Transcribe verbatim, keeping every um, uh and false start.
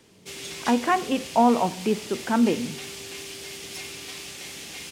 I can't eat all of this Sup Kambing.